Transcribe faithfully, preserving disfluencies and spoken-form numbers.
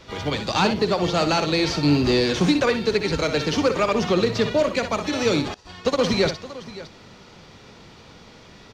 Pues momento, antes vamos a hablarles eh, sucintamente de qué se trata este super programa Luz con Leche, porque a partir de hoy, todos los días, todos los días...